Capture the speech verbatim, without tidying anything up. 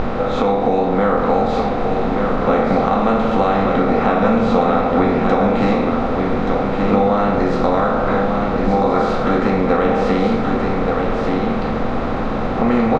so-called miracles, like Muhammad flying to the heavens on a winged donkey, Noah and his ark, Moses splitting the Red Sea, I mean, what